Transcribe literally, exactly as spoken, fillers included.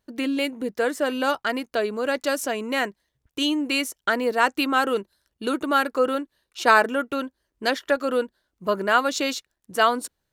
दिल्लींत भितर सरलो आनी तैमुराच्या सैन्यान तीन दीस आनी राती मारून लुटमार करून शार लुटून नश्ट करून भग्नावशेश जावन